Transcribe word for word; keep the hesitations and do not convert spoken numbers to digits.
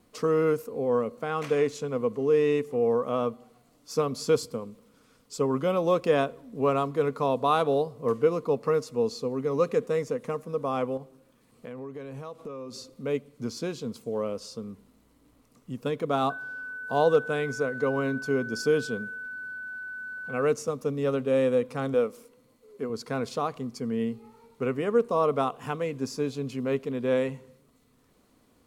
truth or a foundation of a belief or of some system. So we're going to look at what I'm going to call Bible or biblical principles. So we're going to look at things that come from the Bible, and we're going to help those make decisions for us. And you think about all the things that go into a decision. And I read something the other day that kind of, it was kind of shocking to me. But have you ever thought about how many decisions you make in a day?